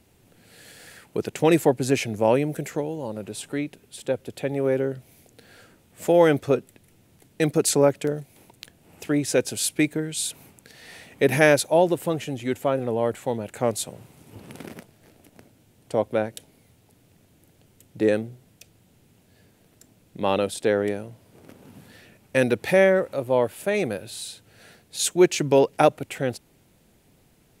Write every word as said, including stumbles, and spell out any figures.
with a twenty-four position volume control on a discrete stepped attenuator, four input input selector, three sets of speakers. It has all the functions you'd find in a large format console. Talkback, dim, mono stereo, and a pair of our famous switchable output trans